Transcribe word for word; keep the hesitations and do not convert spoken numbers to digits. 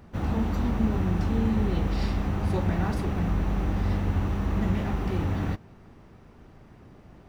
ข้อมูลที่ส่งไปล่าสุดมันมันไม่อัปเดตค่ะ